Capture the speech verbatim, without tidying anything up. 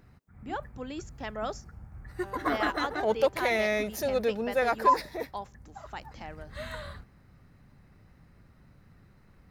Beyond police cameras, there are other data that we can take better use of to fight terror.